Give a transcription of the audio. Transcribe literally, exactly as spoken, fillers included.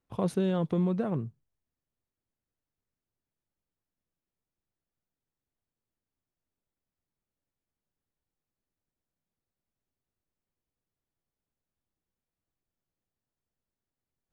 Français un peu moderne.